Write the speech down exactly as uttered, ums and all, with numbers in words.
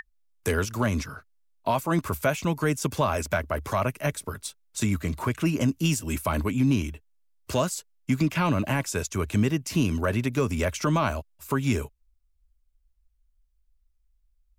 There's Grainger, offering professional-grade supplies backed by product experts so you can quickly and easily find what you need. Plus, you can count on access to a committed team ready to go the extra mile for you.